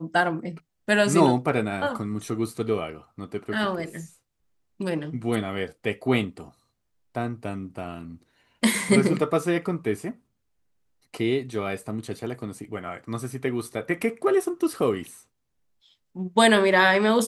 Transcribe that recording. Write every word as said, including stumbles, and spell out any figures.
contarme. Pero si no. No, para nada, Ah, con mucho gusto lo hago, no te ah, bueno. preocupes. Bueno. Bueno, a ver, te cuento. Tan, tan, tan. Resulta, pasa y acontece que yo a esta muchacha la conocí. Bueno, a ver, no sé si te gusta. ¿Te- qué, cuáles son tus hobbies? Bueno, mira, a mí me